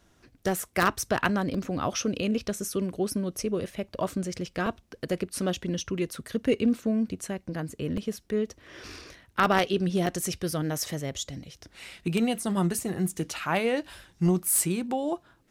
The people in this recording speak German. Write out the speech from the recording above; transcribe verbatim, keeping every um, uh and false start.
Das gab es bei anderen Impfungen auch schon ähnlich, dass es so einen großen Nocebo-Effekt offensichtlich gab. Da gibt es zum Beispiel eine Studie zur Grippeimpfung, die zeigt ein ganz ähnliches Bild. Aber eben hier hat es sich besonders verselbstständigt. Wir gehen jetzt noch mal ein bisschen ins Detail. Nocebo,